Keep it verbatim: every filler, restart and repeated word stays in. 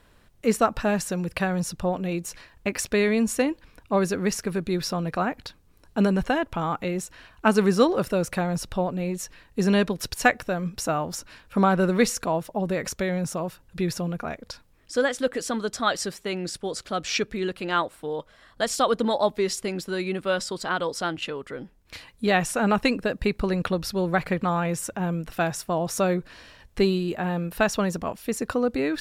Is that person with care and support needs experiencing or is at risk of abuse or neglect? And then the third part is, as a result of those care and support needs, is unable to protect themselves from either the risk of or the experience of abuse or neglect. So let's look at some of the types of things sports clubs should be looking out for. Let's start with the more obvious things that are universal to adults and children. Yes, and I think that people in clubs will recognise um, the first four. So the um, first one is about physical abuse.